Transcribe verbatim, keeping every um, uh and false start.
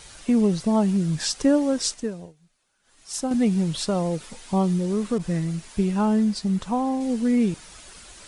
He was lying still as still, sunning himself on the riverbank behind some tall reeds.